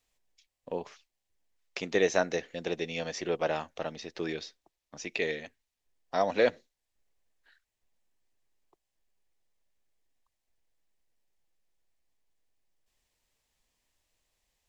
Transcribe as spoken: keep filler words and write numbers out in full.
Uf, qué interesante, qué entretenido me sirve para, para mis estudios. Así que hagámosle.